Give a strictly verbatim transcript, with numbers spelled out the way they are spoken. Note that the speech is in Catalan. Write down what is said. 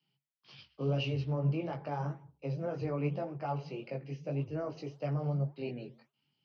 La gismondina K és una zeolita amb calci que cristal·litza en el sistema monoclínic.